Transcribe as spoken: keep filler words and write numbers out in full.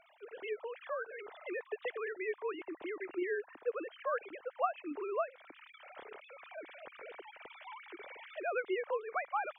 vehicle's charging. In this particular vehicle, you can see over here that when it's charging, it's a flashing blue light. In other vehicles, you might find a